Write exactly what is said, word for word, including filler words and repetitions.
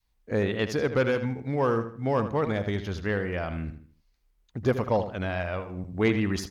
It's, but it, more more importantly, I think it's just very um, difficult and a weighty responsibility